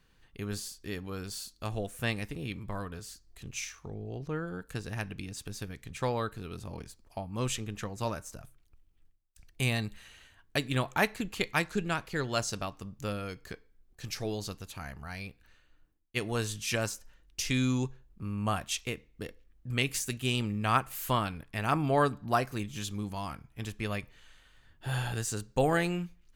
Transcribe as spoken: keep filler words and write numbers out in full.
it was it was a whole thing. I think he even borrowed his controller because it had to be a specific controller because it was always all motion controls, all that stuff. And I, you know, I could ca- I could not care less about the the c- controls at the time, right? It was just too much. It, it makes the game not fun, and I'm more likely to just move on and just be like, this is boring.